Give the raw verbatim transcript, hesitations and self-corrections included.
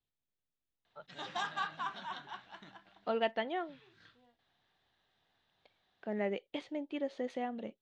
Olga Tañón, con la de "Es mentiroso ese hambre".